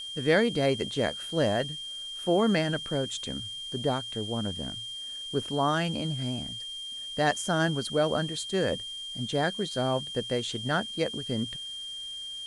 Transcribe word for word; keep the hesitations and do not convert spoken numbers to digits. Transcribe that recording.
The very day that Jack fled, four men approached him, the doctor one of them, with line in hand. That sign was well understood, and Jack resolved that they should not get within